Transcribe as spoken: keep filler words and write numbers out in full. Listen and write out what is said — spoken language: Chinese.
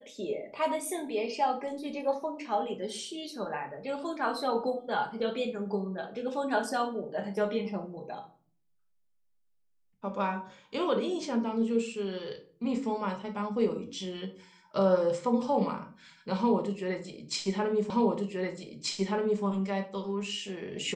体，它的性别是要根据这个蜂巢里的需求来的。这个蜂巢需要公的，它就要变成公的；这个蜂巢需要母的，它就要变成母的。好吧，因为我的印象当中就是蜜蜂嘛，它一般会有一只呃蜂后嘛，然后我就觉得其其他的蜜蜂，然后我就觉得其其他的蜜蜂应该都是雄